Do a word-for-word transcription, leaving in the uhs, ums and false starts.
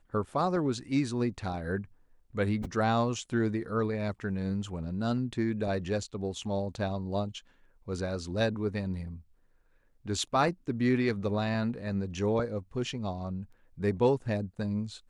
Her father was easily tired, but he drowsed through the early afternoons when a none too digestible small-town lunch was as lead within him. Despite the beauty of the land and the joy of pushing on, they both had things